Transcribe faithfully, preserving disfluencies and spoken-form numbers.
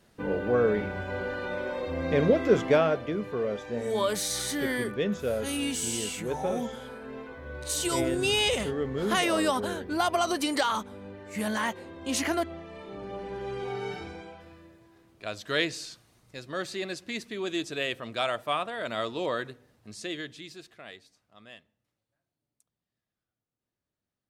or worry. And what does God do for us then to convince us He is with us? 救命！哎呦呦，拉布拉多警长，原来你是看到。God's grace, His mercy, and His peace be with you today from God our Father and our Lord and Savior Jesus Christ. Amen.